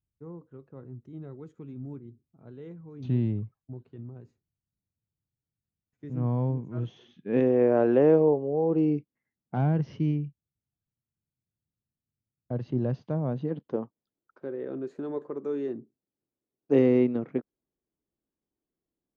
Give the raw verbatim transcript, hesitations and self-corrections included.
Yo creo que Valentina, Huescol y Muri, Alejo y Nico, Sí, como quién más. Es que son como no, pues hartos. eh, Alejo, Muri, Arsi, Arcila estaba, ¿cierto? Creo, no es que no me acuerdo bien. Eh, no